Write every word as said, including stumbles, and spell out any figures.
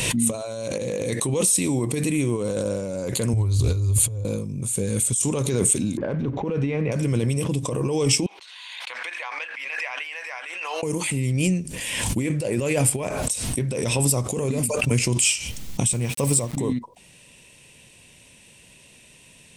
فكوبارسي وبيدري آه، كانوا ز- في في في صوره كده في ال- قبل الكوره دي، يعني قبل ما لامين ياخد القرار اللي هو يشوط، كان بيدري عمال بينادي عليه ينادي عليه ان هو يروح اليمين ويبدا يضيع في وقت، يبدا يحافظ على الكوره ويضيع في وقت ما يشوطش عشان يحتفظ على الكوره.